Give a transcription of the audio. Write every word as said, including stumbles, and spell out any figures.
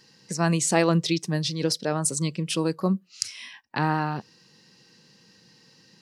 takzvaný silent treatment, že nerozprávam sa s nejakým človekom. A